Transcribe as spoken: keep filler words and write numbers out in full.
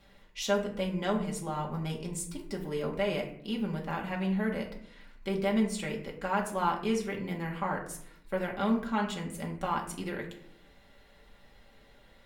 show that they know his law when they instinctively obey it, even without having heard it. They demonstrate that God's law is written in their hearts, for their own conscience and thoughts either